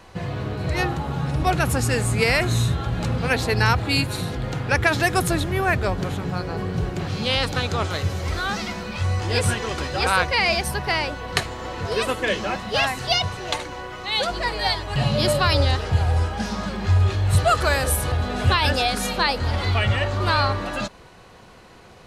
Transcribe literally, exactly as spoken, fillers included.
Można coś sobie zjeść, można się napić. Dla każdego coś miłego, proszę pana. Nie jest najgorzej. No, nie jest, jest najgorzej, tak? Jest okej, okay, jest okej. Okay. Jest okej, okay, tak? Jest świetnie. Super jest. Jest fajnie. Spoko jest. Fajnie jest, fajnie. Fajnie? No.